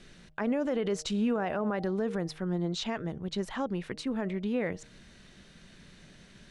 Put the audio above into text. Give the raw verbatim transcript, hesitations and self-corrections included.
I know that it is to you I owe my deliverance from an enchantment which has held me for two hundred years.